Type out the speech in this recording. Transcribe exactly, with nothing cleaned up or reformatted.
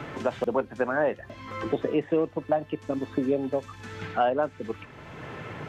las puertas de madera. Entonces ese es otro plan que estamos siguiendo adelante, porque